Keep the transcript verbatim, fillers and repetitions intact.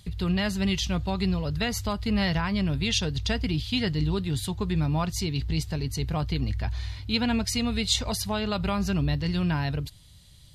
Egiptu nezvanično poginulo dve stotine, ranjeno više od četiri hiljade ljudi u sukobima Morcijevih pristalica i protivnika. Ivana Maksimović osvojila bronzanu medalju na Evropskom